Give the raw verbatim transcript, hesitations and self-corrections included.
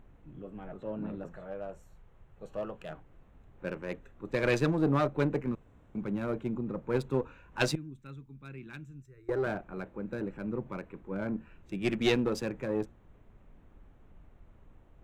los maratones, las carreras, pues todo lo que hago. Perfecto. Pues te agradecemos de nueva cuenta que nos has acompañado aquí en Contrapuesto. Ha sido un gustazo, compadre, y láncense ahí a la, a la cuenta de Alejandro para que puedan seguir viendo acerca de esto.